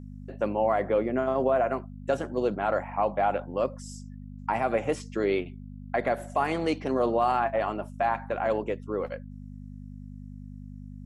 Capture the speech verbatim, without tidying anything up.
the more I go, you know what, I don't, doesn't really matter how bad it looks. I have a history. Like I finally can rely on the fact that I will get through it.